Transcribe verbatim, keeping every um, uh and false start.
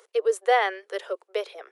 It was then that Hook bit him.